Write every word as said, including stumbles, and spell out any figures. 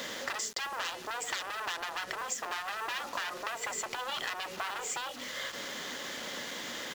Christian વ્હાઇટની સામે માનવવધની સુનાવણીમાં કોર્ટની CCTV અને પોલિસી